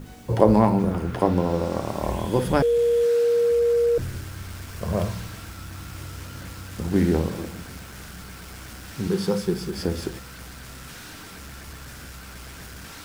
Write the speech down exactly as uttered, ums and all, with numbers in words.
On prendra, on prendra un refrain. Voilà. Oui, euh, mais ça c'est...